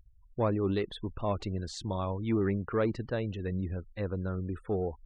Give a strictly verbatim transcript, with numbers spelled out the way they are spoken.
While your lips were parting in a smile, you were in greater danger than you have ever known before.